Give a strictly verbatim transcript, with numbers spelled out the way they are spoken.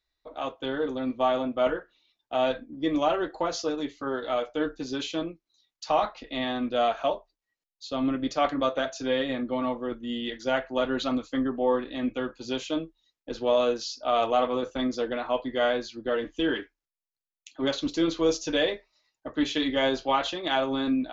out there to learn the violin better. Uh, getting a lot of requests lately for uh, third position talk and uh, help. So I'm going to be talking about that today and going over the exact letters on the fingerboard in third position, as well as uh, a lot of other things that are going to help you guys regarding theory. We have some students with us today. I appreciate you guys watching. Adeline